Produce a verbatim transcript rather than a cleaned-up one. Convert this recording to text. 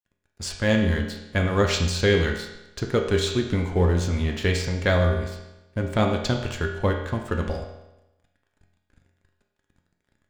The Spaniards and the Russian sailors took up their sleeping quarters in the adjacent galleries and found the temperature quite comfortable.